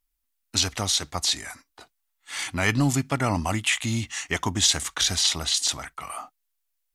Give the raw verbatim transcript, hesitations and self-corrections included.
Zeptal se pacient. Najednou vypadal maličký, jako by se v křesle zcvrkl.